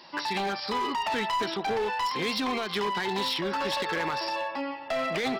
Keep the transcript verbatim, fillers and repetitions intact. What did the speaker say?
薬がスーッといってそこを正常な状態に修復してくれます。元